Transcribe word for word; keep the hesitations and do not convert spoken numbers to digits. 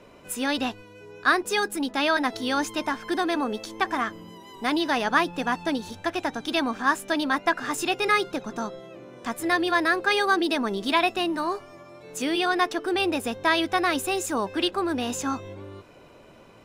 強いで。アンチオツに多様な起用してた福留も見切ったから。何がやばいってバットに引っ掛けた時でもファーストに全く走れてないってこと。立浪は何か弱みでも握られてんの？重要な局面で絶対打たない選手を送り込む名将。